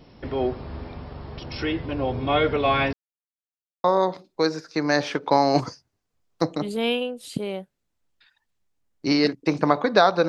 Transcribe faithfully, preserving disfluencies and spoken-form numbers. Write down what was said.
treatment or mobilize. Só coisas que mexem com. Gente. E ele tem que tomar cuidado, né?